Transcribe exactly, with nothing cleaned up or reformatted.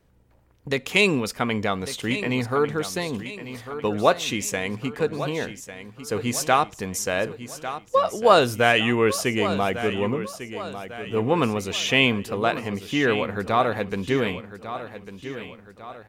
The king was coming down the street, and he heard her sing, but what she sang he couldn't hear. So he stopped and said, "What was that you were singing, my good woman?" The woman was ashamed to let him hear what her daughter had been doing.